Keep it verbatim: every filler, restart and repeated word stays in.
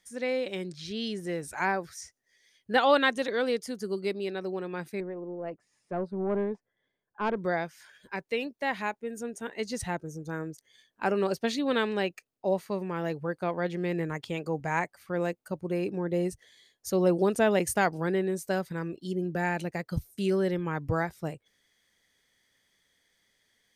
Today and Jesus, I was no, oh, and I did it earlier too to go get me another one of my favorite little like seltzer waters. Out of breath. I think that happens sometimes. It just happens sometimes. I don't know, especially when I'm like off of my like workout regimen and I can't go back for like a couple day more days. So like once I like stop running and stuff and I'm eating bad, like I could feel it in my breath. Like